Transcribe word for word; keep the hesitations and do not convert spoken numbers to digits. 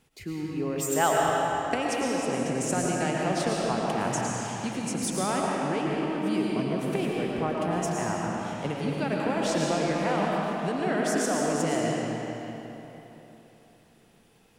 to yourself. Thanks for listening to the Sunday Night Health Show podcast. You can subscribe, rate, and review on your favorite podcast app. And if you've got a question about your health, the nurse is always in.